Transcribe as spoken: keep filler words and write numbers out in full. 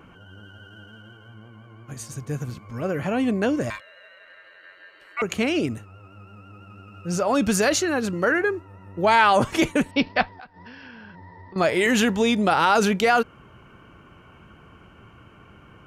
Like, since the death of his brother. How do I even know that? Cain. This is the only possession? I just murdered him? Wow, look at me. My ears are bleeding, my eyes are gouged.